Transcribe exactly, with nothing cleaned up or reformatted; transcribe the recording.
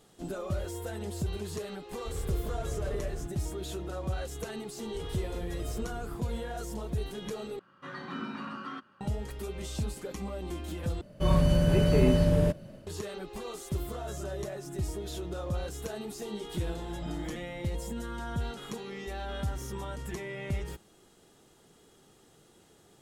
Давай останемся друзьями, просто фраза, я здесь слышу, давай останемся никем. Ведь нахуя смотреть влюбленным, кто без чувств как манекен. Друзьями просто фраза, я здесь слышу, давай останемся никем. Ведь нахуя смотреть